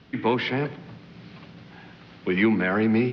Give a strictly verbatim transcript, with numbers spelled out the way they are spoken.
Beauchamp, will you marry me?